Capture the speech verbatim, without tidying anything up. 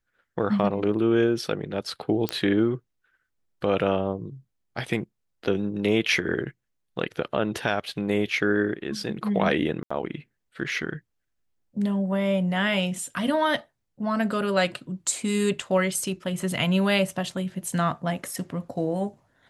where Hmm. Honolulu is. I mean, that's cool too. But um, I think the nature, like the untapped nature, is in Hmm. Kauai and Maui for sure. No way. Nice. I don't want want to go to like too touristy places anyway, especially if it's not like super cool.